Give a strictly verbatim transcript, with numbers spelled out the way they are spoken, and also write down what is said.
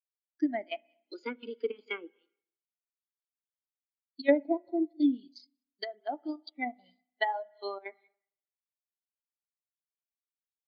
奥までお下がりください。Your attention please. The local train bound for